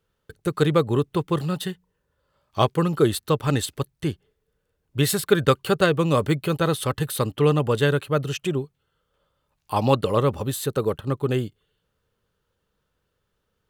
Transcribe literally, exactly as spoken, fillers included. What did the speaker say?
ବ୍ୟକ୍ତ କରିବା ଗୁରୁତ୍ୱପୂର୍ଣ୍ଣ ଯେ ଆପଣଙ୍କ ଇସ୍ତଫା ନିଷ୍ପତ୍ତି, ବିଶେଷ କରି ଦକ୍ଷତା ଏବଂ ଅଭିଜ୍ଞତାର ସଠିକ୍ ସନ୍ତୁଳନ ବଜାୟ ରଖିବା ଦୃଷ୍ଟିରୁ, ଆମ ଦଳର ଭବିଷ୍ୟତ ଗଠନକୁ ନେଇ